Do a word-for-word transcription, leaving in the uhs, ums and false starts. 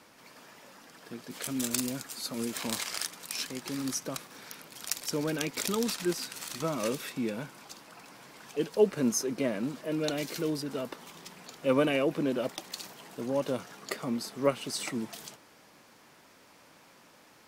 Take the camera here, sorry for shaking and stuff. So when I close this valve here, it opens again, and when I close it up, and uh, when I open it up, the water comes, rushes through.